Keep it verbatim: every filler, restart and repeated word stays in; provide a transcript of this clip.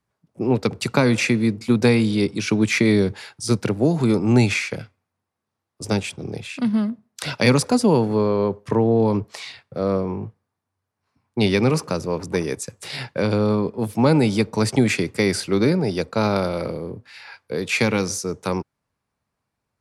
ну там тікаючи від людей і живучи з тривогою, нижче. Значно нижче. Угу. А я розказував е, про... Е, ні, я не розказував, здається. Е, в мене є класнючий кейс людини, яка через там